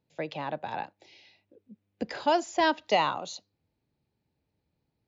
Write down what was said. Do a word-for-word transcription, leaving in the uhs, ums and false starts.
freak out about it. Because self-doubt